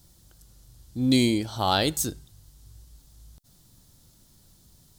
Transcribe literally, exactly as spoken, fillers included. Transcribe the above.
女孩子